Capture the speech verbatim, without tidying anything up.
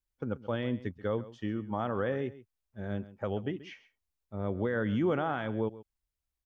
from the plane to go to Monterey and Pebble Beach, uh, where you and I will